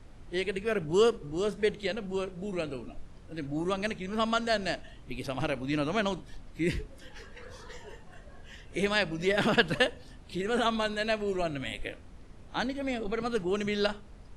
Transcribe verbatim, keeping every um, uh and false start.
ඒකට කිව්වා බුවර්ස් බෙඩ් කියන බූරුවන් දුන්නා. ඉතින් බූරුවන් ගැන කිසිම සම්බන්ධයක් නැහැ. ඒකේ සමහර බුදිනවා තමයි. නමුත් එහෙමයි බුදියාවට කිසිම සම්බන්ධයක් නැහැ බූරුවන් මේක. අනික මේ ඔබට මත ගෝනි බිල්ලා